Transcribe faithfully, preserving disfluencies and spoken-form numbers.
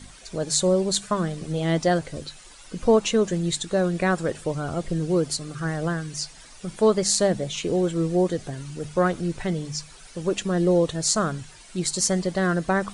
where the soil was fine and the air delicate. The poor children used to go and gather it for her up in the woods on the higher lands, and for this service she always rewarded them with bright new pennies, of which my lord her son used to send her down a bagful